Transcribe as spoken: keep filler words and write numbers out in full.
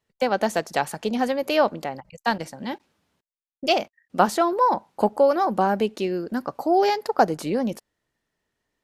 で、私たちじゃあ先に始めてよみたいな言ったんですよね。で、場所もここのバーベキュー、なんか公園とかで自由に